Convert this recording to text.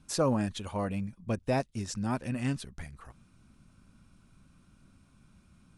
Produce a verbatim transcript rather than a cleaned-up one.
So answered Harding, but that is not an answer, Pencroff.